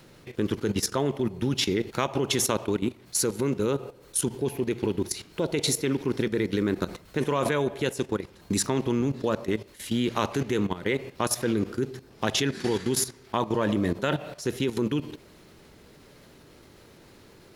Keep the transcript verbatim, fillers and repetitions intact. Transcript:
pentru că discountul duce ca procesatorii să vândă sub costul de producție. Toate aceste lucruri trebuie reglementate pentru a avea o piață corectă. Discountul nu poate fi atât de mare astfel încât acel produs agroalimentar să fie vândut